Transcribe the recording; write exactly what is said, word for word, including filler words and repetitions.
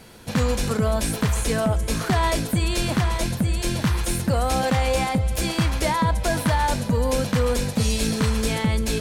Ну просто все, уходи, уходи. Скоро я тебя позабуду. Ты